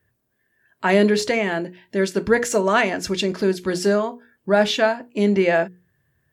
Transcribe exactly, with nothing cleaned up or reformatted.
I understand there's the BRICS alliance, which includes Brazil, Russia, India,